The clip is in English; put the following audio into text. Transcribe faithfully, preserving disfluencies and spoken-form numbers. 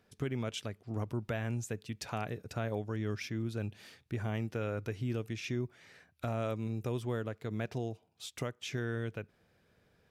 It's pretty much like rubber bands that you tie tie over your shoes and behind the, the heel of your shoe. Um, those were like a metal structure that